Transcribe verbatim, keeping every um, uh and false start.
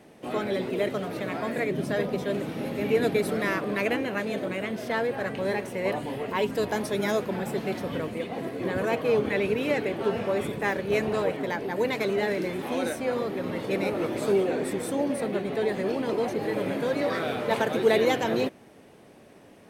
Con el alquiler con opción a compra, que tú sabes que yo entiendo que es una, una gran herramienta, una gran llave para poder acceder a esto tan soñado como es el techo propio. La verdad que una alegría, te, tú podés estar viendo este, la, la buena calidad del edificio, que donde tiene su, su Zoom, son dormitorios de uno, dos y tres dormitorios, la particularidad también